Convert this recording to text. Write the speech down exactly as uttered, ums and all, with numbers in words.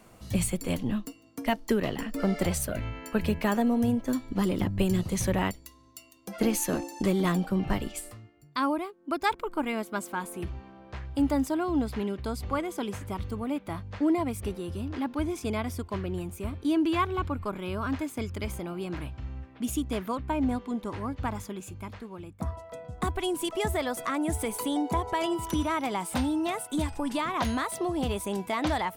es eterno. Captúrala con Tresor, porque cada momento vale la pena atesorar. Tresor de Lancôme París. Ahora, votar por correo es más fácil. En tan solo unos minutos puedes solicitar tu boleta. Una vez que llegue, la puedes llenar a su conveniencia y enviarla por correo antes del tres de noviembre. Visite vote by mail punto org para solicitar tu boleta. A principios de los años sesenta, para inspirar a las niñas y apoyar a más mujeres entrando a la